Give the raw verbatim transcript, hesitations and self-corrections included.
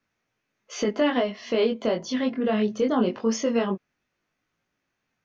Cet arrêt fait état d'irrégularités dans les procès-verbaux.